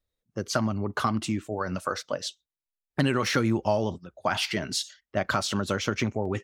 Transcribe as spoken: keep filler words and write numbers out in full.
that someone would come to you for in the first place. And it'll show you all of the questions that customers are searching for with